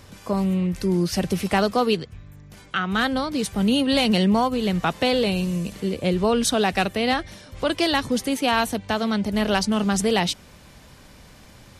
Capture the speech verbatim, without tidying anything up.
con tu certificado COVID a mano, disponible en el móvil, en papel, en el bolso, la cartera, porque la justicia ha aceptado mantener las normas de la